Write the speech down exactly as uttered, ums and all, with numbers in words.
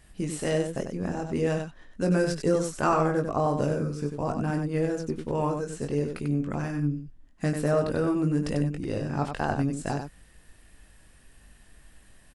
He says that you have here the most ill-starred of all those who fought nine years before the city of King Priam, and sailed home in the tenth year after having sat